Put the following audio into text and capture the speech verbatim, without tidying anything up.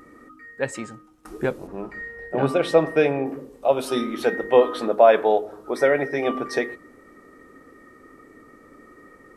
this season. Yep. Mm-hmm. And yeah. was there something, obviously you said the books and the Bible, was there anything in particular